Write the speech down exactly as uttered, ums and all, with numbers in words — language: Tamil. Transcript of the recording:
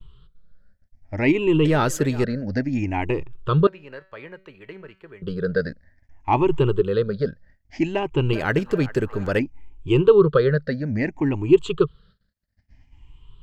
ரயில் நிலைய ஆசிரியரின் உதவியை நாட தம்பதியினர் பயணத்தை இடைமறிக்க வேண்டியிருந்தது. அவர் தனது நிலைமையில் ஹில்லா தன்னை அடைத்து வைத்திருக்கும் வரை எந்த ஒரு பயணத்தையும் மேற்கொள்ள முயற்சிக்க